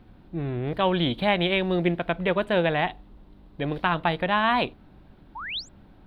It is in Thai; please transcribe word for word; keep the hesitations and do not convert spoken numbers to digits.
อืมเกาหลีแค่นี้เองมึงบินไปแป๊บเดียวก็เจอกันแล้วเดี๋ยวมึงตามไปก็ได้